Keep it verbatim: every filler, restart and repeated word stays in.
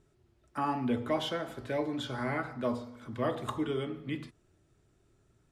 Aan de kassa vertelden ze haar dat gebruikte goederen niet